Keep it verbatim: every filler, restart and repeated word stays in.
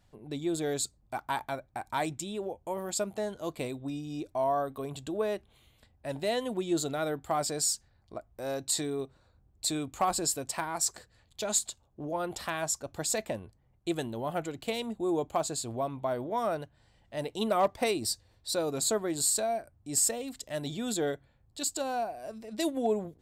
the user's I D or something, okay, we are going to do it. And then we use another process uh, to to process the task, just one task per second. Even the one hundred came, we will process it one by one and in our pace. So the server is, uh, is saved, and the user just uh, they will